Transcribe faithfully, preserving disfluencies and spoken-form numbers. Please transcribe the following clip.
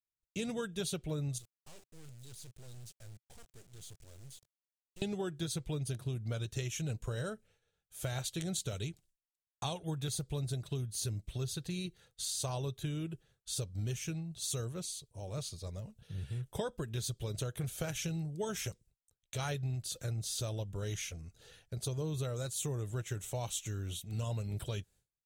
inward disciplines, outward disciplines, and corporate disciplines. Inward disciplines include meditation and prayer, fasting and study. Outward disciplines include simplicity, solitude, submission, service. All S's on that one. Mm-hmm. Corporate disciplines are confession, worship, guidance, and celebration. And so those are, that's sort of Richard Foster's nomenclature.